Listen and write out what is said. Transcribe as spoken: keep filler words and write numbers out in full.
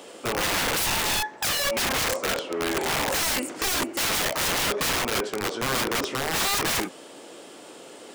Especially. Please, please do it. Too much. What's wrong?